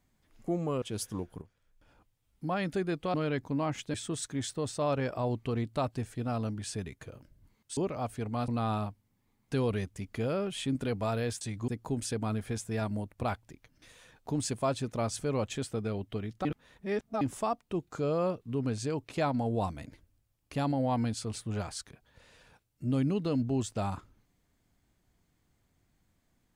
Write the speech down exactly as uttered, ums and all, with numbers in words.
Cum acest lucru? Mai întâi de toate, noi recunoaștem că Iisus Hristos are autoritate finală în biserică. Sigur, afirma una teoretică și întrebarea este sigur de cum se manifestă ea în mod practic. Cum se face transferul acesta de autoritate? E în faptul că Dumnezeu cheamă oameni. Cheamă oameni să-L slujească. Noi nu dăm buzda